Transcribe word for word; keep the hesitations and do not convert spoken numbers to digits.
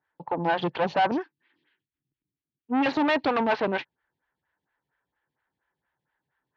un poco más retrasada. Me someto nomás a nuestra